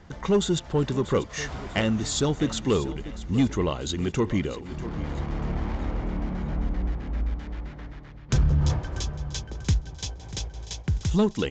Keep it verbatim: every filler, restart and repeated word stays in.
the closest point of approach and self-explode, neutralizing the torpedo. Float link.